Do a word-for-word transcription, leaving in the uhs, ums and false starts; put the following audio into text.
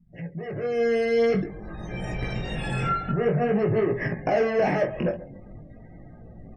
بهذه اللحظة